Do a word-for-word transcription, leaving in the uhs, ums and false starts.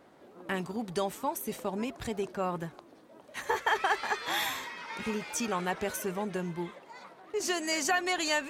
Un groupe d'enfants s'est formé près des cordes. Rit-il en apercevant Dumbo. Je n'ai jamais rien vu